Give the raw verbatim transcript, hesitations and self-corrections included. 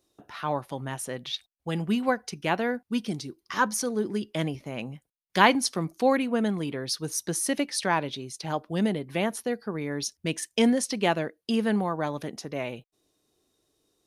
A powerful message. When we work together, we can do absolutely anything. Guidance from forty women leaders with specific strategies to help women advance their careers makes In This Together even more relevant today.